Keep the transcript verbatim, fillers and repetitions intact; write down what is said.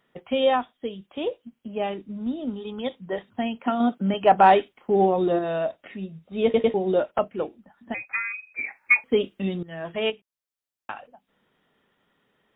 Le T R C T, il a mis une limite de cinquante mégabytes pour le, puis dix pour le upload. C'est une règle.